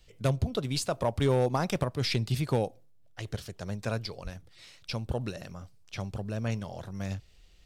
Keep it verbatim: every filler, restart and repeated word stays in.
Da un punto di vista proprio, ma anche proprio scientifico, hai perfettamente ragione. C'è un problema, c'è un problema enorme.